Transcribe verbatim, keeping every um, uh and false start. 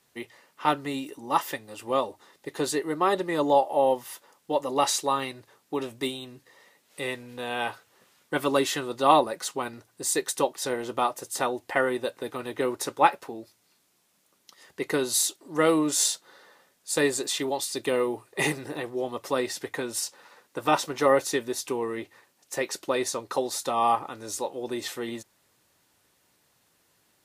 had me laughing as well, because it reminded me a lot of what the last line would have been in uh, Revelation of the Daleks, when the Sixth Doctor is about to tell Peri that they're going to go to Blackpool. Because Rose says that she wants to go in a warmer place, because the vast majority of this story takes place on Cold Star, and there's all these freezes.